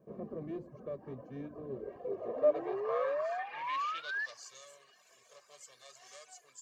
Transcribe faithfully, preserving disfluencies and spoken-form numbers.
O compromisso que o Estado tem tido de cada vez mais investir na educação e proporcionar as melhores condições